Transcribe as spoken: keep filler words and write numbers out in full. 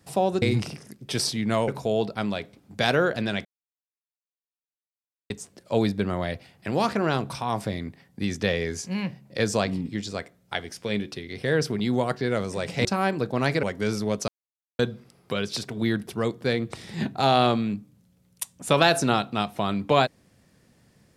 all the day, just so you know, cold, I'm like better, and then I. It's always been my way. And walking around coughing these days mm. is like you're just like I've explained it to you. Harris, when you walked in, I was like, hey, time like when I get like this is what's good, but it's just a weird throat thing. Um, so that's not not fun, but.